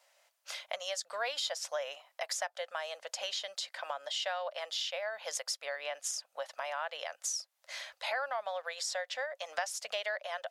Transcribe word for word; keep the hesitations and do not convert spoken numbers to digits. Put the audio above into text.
And he has graciously accepted my invitation to come on the show and share his experience with my audience. Paranormal researcher, investigator, and